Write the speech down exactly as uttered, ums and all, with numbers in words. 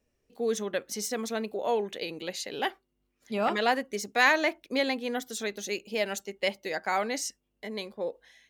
ikuisuuden, siis semmoisella niinku Old Englishillä. Joo. Ja me laitettiin se päälle. Mielenkiinnosta se oli tosi hienosti tehty ja kaunis niin kuin